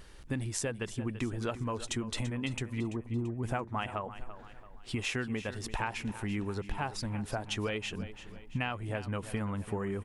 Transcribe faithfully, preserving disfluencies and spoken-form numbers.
Then he said that he would do his utmost to obtain an interview with you without my help. He assured me that his passion for you was a passing infatuation. Now he has no feeling for you.